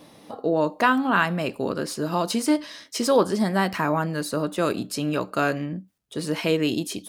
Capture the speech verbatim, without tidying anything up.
我刚来美国的时候，其实其实我之前在台湾的时候就已经有跟就是 Haley 一起